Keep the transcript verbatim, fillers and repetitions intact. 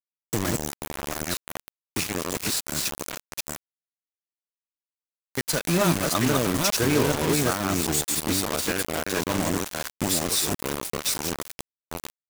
Keď sa Ivan Andrejovič čelil vojnámu spisovateľ pre domov, musel som